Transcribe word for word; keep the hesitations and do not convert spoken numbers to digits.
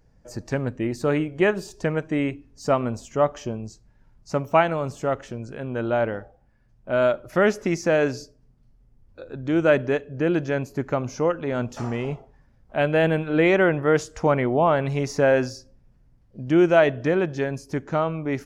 to Timothy. So he gives Timothy some instructions, some final instructions in the letter. Uh, first he says, do thy di- diligence to come shortly unto me. And then in, later in verse twenty-one he says, do thy diligence to come before